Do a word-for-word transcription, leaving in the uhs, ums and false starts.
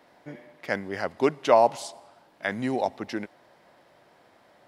can we have good jobs and new opportunities.